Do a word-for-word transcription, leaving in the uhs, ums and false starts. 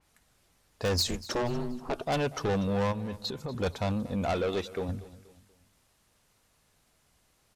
Der Südturm hat eine Turmuhr mit Zifferblättern in alle Richtungen.